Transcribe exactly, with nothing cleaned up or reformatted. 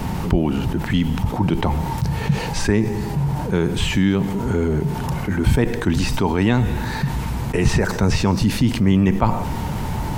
pose depuis beaucoup de temps. C'est euh, sur euh, le fait que l'historien est certes un scientifique, mais il n'est pas